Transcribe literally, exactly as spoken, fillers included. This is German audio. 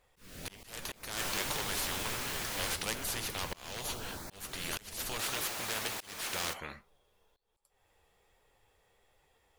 Die Rechtsvorschriften der Mitgliedstaaten.